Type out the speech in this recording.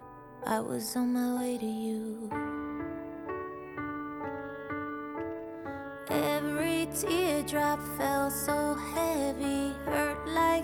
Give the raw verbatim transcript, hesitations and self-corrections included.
I was on my way to you. Every teardrop fell so heavy, hurt like